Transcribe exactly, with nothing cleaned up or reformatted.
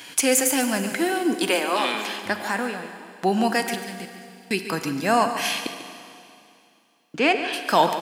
제에서 사용하는 표현이래요. 그러니까 괄호 열 모모가 들어있는 데도 있거든요. 그